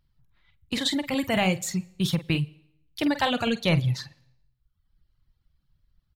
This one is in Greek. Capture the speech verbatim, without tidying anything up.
«Ίσως είναι καλύτερα έτσι», είχε πει, και με καλό καλοκαίριασε.